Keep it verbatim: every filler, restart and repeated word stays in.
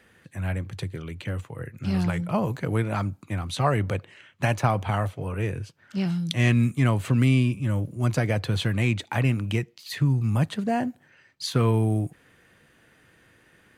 and I didn't particularly care for it. And yeah. I was like, oh, okay, well, I'm, you know, I'm sorry, but that's how powerful it is. Yeah. And, you know, for me, you know, once I got to a certain age, I didn't get too much of that. So